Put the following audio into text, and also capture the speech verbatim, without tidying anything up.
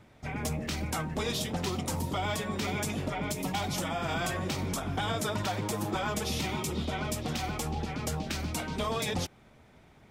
I wish you would confide in me. I tried. My eyes are like a flying machine. I know you're